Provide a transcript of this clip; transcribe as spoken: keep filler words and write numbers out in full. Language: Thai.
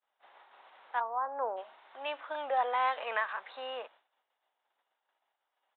แต่ว่าหนูนี่เพิ่งเดือนแรกเองนะคะพี่